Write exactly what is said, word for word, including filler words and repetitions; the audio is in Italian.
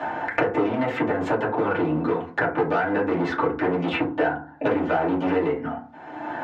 Caterina è fidanzata con Ringo, capobanda degli Scorpioni di Città, rivali di Veleno.